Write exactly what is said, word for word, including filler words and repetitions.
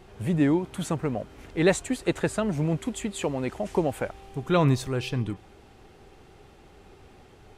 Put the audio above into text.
vidéo tout simplement. Et l'astuce est très simple, je vous montre tout de suite sur mon écran comment faire. Donc là on est sur la chaîne de